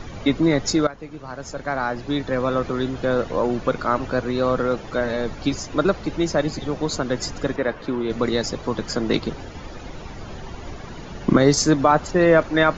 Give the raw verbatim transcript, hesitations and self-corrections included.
कितनी अच्छी बात है कि भारत सरकार आज भी ट्रैवल और टूरिज्म के ऊपर काम कर रही है और क- किस मतलब कितनी सारी चीज़ों को संरक्षित करके रखी हुई है बढ़िया से प्रोटेक्शन देके। मैं इस बात से अपने आप